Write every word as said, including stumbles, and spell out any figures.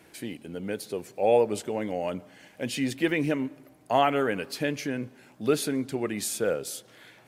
feet in the midst of all that was going on, and she's giving him honor and attention, listening to what he says.